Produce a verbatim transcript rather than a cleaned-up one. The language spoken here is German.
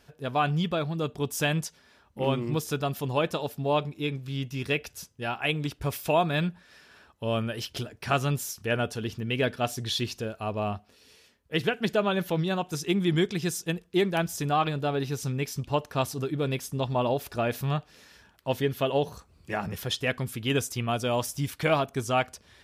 er war nie bei hundert Prozent und mhm. musste dann von heute auf morgen irgendwie direkt, ja, eigentlich performen. Und ich, Cousins wäre natürlich eine mega krasse Geschichte, aber ich werde mich da mal informieren, ob das irgendwie möglich ist in irgendeinem Szenario, und da werde ich es im nächsten Podcast oder übernächsten nochmal aufgreifen. Auf jeden Fall auch, ja, eine Verstärkung für jedes Team. Also auch Steve Kerr hat gesagt,